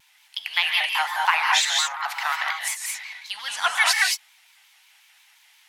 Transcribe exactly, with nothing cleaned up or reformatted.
ignited a firestorm of confidence. He was understood.